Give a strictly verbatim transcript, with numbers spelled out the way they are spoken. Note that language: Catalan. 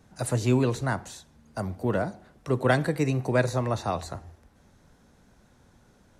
Afegiu-hi els naps, amb cura, procurant que quedin coberts amb la salsa.